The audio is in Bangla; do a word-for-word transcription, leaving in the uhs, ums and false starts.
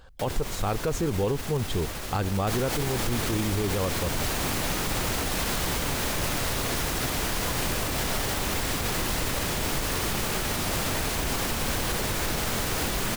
অর্থাৎ সার্কাসের বরফ মঞ্চ আজ মাঝরাতের মধ্যেই তৈরি হয়ে যাওয়ার কথা।